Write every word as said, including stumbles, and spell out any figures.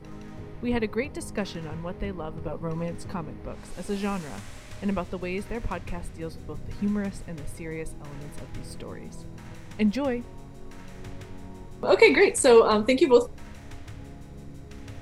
We had a great discussion on what they love about romance comic books as a genre, and about the ways their podcast deals with both the humorous and the serious elements of these stories. Enjoy! Okay, great. So um, thank you both